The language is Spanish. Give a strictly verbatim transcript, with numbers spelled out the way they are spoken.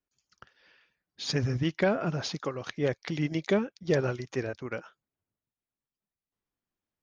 Se dedica a la psicología clínica y a la literatura.